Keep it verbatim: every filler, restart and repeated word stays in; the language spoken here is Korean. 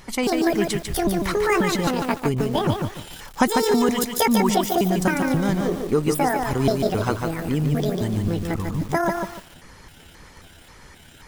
저희가 좀 평범한 갖고 있는데요. 화장물을 직접 모실 수 있는 선생님은 여기서 바로 얘기를 하고 임무는 연예인으로.